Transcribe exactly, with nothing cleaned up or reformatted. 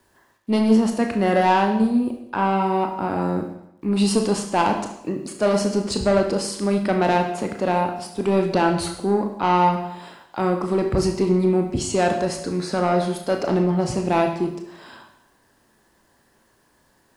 není zas tak nereálný a, a může se to stát. Stalo se to třeba letos mojí kamarádce, která studuje v Dánsku a, a kvůli pozitivnímu P C R testu musela zůstat a nemohla se vrátit.